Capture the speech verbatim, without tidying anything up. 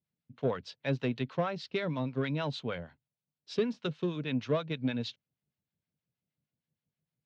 reports as they decry scaremongering elsewhere. Since the Food and Drug Administration